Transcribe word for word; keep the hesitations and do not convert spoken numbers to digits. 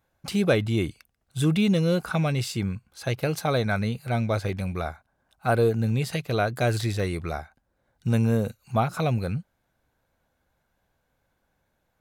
बिदिन्थि बायदियै, जुदि नोङो खामानिसिम साइखेल सालायनानै रां बासायदोंब्ला आरो नोंनि साइखेला गाज्रि जायोब्ला, नोङो मा खालामगोन?